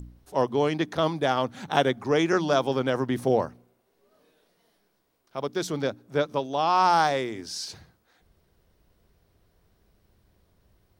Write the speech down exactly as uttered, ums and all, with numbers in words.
are going to come down at a greater level than ever before. How about this one? The, the, the lies.